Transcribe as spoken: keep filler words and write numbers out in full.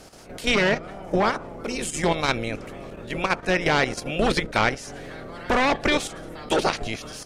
que é o aprisionamento de materiais musicais próprios dos artistas.